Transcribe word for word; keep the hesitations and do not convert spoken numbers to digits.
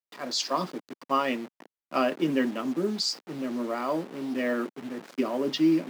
catastrophic decline uh, in their numbers, in their morale, in their in their theology. I